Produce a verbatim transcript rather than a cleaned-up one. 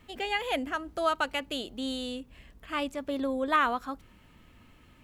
นี่ก็ยังเห็นทำตัวปกติดีใครจะไปรู้ล่ะว่าเขา